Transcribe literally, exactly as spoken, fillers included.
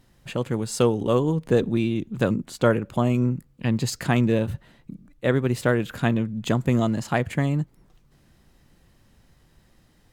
Shelter was so low that we then started playing and just kind of, everybody started kind of jumping on this hype train.